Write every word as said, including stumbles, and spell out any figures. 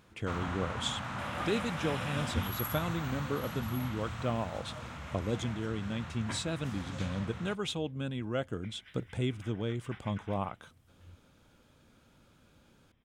Terry Gross. David Johansen is a founding member of the New York Dolls, a legendary nineteen seventies band that never sold many records but paved the way for punk rock.